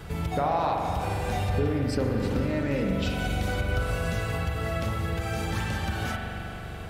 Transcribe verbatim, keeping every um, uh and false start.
Stop doing so much damage.